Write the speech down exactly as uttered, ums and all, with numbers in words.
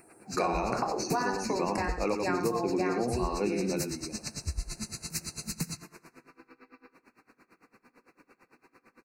港口湾风干，alors que les autres évolueront en Regional League.